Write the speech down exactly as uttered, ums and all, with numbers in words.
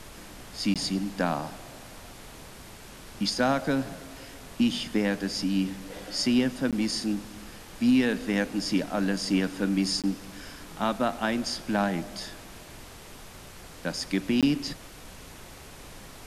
Sie sind da. Ich sage, ich werde sie sehr vermissen, wir werden sie alle sehr vermissen, aber eins bleibt, das Gebet